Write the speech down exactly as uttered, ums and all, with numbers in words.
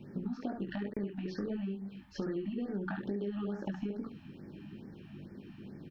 busca aplicarte el peso de ley sobre el líder de un cártel de drogas asiático